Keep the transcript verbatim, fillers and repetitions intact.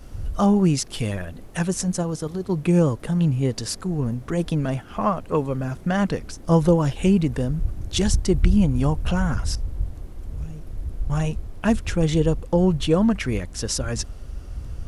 Always cared, ever since I was a little girl coming here to school and breaking my heart over mathematics, although I hated them, just to be in your class. Why, why, I've treasured up old geometry exercises